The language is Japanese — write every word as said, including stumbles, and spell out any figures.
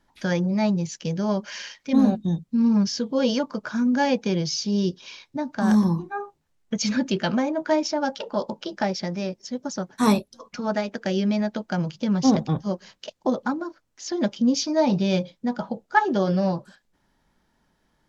とは言えないんですけど、でも、うんうん。うん、すごいよく考えてるし、なんか、うちあの、うちのっていうか、前の会社は結構大きい会社で、それこそ、あ、はい。東大とか有名なとこからも来てまうんうん。したけど、結構あんまそういうの気にしないで、なんか北海道の